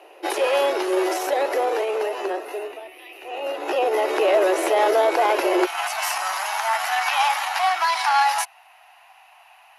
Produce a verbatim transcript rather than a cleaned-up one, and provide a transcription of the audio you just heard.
Circling with nothing but pain in a carousel of agony.